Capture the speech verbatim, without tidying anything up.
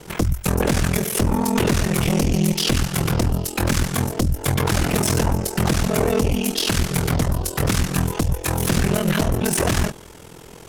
Rage, feeling helpless.